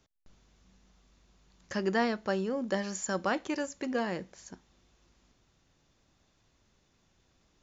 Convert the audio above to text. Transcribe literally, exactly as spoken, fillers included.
когда я пою даже собаки разбегаются